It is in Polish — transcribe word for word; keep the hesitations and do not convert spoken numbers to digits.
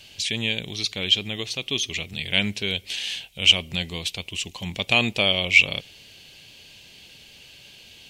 Nie uzyskali żadnego statusu, żadnej renty, żadnego statusu kombatanta, że